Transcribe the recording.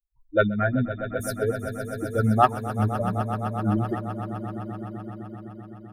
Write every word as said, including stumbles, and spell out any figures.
l'Allemagne, la Suède, le Danemark, le